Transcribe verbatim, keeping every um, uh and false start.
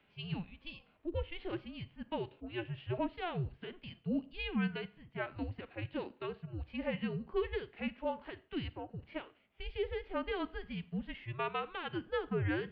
情有余悸。不过徐小新也自曝，同样是十号下午三点多，也有人来自家楼下拍照，当时母亲还忍无可忍开窗和对方互呛。C 先生强调自己不是徐妈妈骂的那个人，